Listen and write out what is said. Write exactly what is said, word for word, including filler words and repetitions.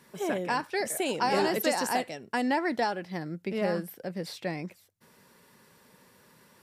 a second. After same, I yeah, honestly, just a second. I, I never doubted him because yeah. of his strength.